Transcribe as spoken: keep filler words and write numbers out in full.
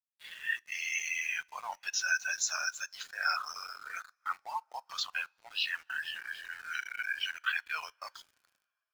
Et voilà, en fait, ça, ça, ça, ça diffère euh, un mois. Moi, personnellement, j'aime, je, je, je ne préfère pas trop.